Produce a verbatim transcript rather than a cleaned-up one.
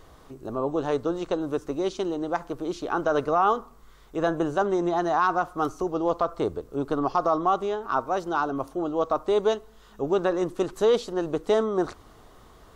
لما بقول هيدرولوجيكال انفستيجيشن لاني بحكي في شيء اندر جراوند، اذا بيلزمني اني انا اعرف منسوب الووتر تيبل. ويمكن المحاضره الماضيه عرجنا على مفهوم الووتر تيبل وقلنا الانفلتريشن اللي بيتم من